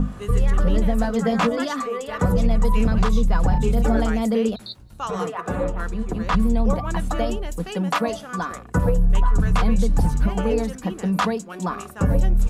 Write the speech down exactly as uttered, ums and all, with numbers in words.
Listen, Bobby said Julia. Fucking that bitch with my boobies out. White that's one like Natalie. Follow the Bedroom Barbecue, you, you know that I stay with them great lines. And bitches' careers cut them break lines.